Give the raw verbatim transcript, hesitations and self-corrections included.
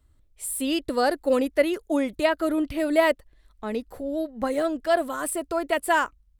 सीटवर कोणीतरी उलट्या करून ठेवल्यात आणि खूप भयंकर वास येतोय त्याचा.